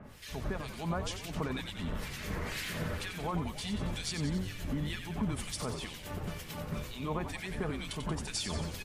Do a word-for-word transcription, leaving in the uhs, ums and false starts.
pour faire un gros match contre la Namibie. Cameron rookie, deuxième ligne, il y a beaucoup de frustration. On aurait aimé faire une autre prestation.